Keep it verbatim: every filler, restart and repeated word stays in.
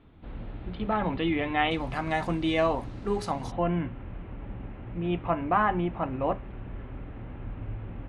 ที่บ้านผมจะอยู่ยังไงผมทำงานคนเดียวลูกสองคนมีผ่อนบ้านมีผ่อนรถ